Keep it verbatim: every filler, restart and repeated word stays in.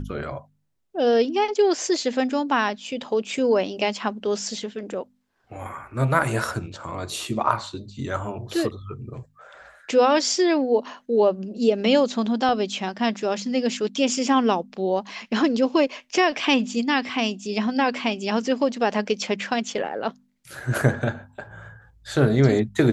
左右？呃，应该就四十分钟吧，去头去尾应该差不多四十分钟。哇，那那也很长了，七八十集，然后四十对，分钟。主要是我我也没有从头到尾全看，主要是那个时候电视上老播，然后你就会这儿看一集，那儿看一集，然后那儿看一集，然后最后就把它给全串起来了。是因为这个。